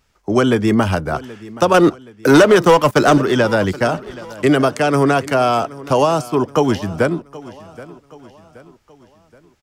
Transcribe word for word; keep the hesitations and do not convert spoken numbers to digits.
هو الذي مهد. طبعا لم يتوقف الأمر إلى ذلك، إنما كان هناك تواصل قوي جدا